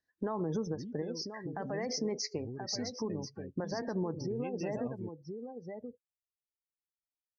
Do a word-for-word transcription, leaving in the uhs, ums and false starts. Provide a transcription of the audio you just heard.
Nou mesos després, apareix Netscape sis punt u, basat en Mozilla zero.